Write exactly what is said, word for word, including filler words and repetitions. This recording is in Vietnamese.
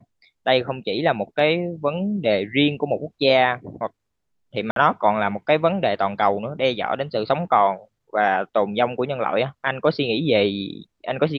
đây không chỉ là một cái vấn đề riêng của một quốc gia, hoặc thì mà nó còn là một cái vấn đề toàn cầu nữa, đe dọa đến sự sống còn và tồn vong của nhân loại á. Anh có suy nghĩ về anh có suy